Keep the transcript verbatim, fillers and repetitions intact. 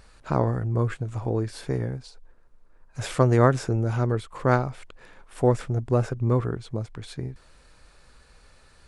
power and motion of the holy spheres. As from the artisan the hammer's craft, forth from the blessed motors must proceed.